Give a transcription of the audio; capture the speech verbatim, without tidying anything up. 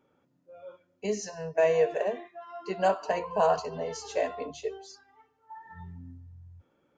Isinbayev did not take part in these championships.